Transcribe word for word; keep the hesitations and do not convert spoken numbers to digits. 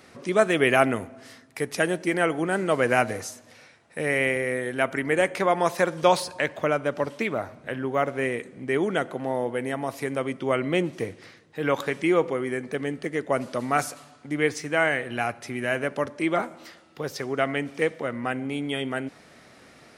deportiva de verano, que este año tiene algunas novedades. Eh, la primera es que vamos a hacer dos escuelas deportivas en lugar de, de una, como veníamos haciendo habitualmente. El objetivo, pues evidentemente, que cuanto más diversidad en las actividades deportivas, pues seguramente pues más niños y más